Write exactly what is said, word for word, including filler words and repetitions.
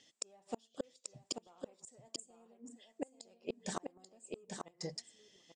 Der verspricht, die Wahrheit zu erzählen, wenn Jack ihn dreimal das Leben rettet.